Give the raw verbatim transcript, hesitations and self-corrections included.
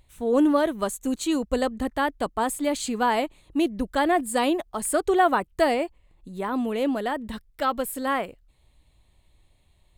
फोनवर वस्तूची उपलब्धता तपासल्याशिवाय मी दुकानात जाईन असं तुला वाटतंय, यामुळे मला धक्का बसलाय.